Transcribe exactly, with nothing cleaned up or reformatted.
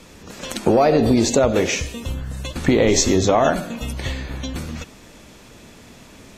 Why did we establish P A C S R?